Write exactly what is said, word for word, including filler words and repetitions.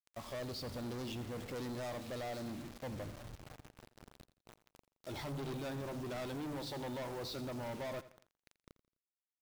خالصة لوجهك الكريم يا رب العالمين. تفضل. الحمد لله رب العالمين، وصلى الله وسلم وبارك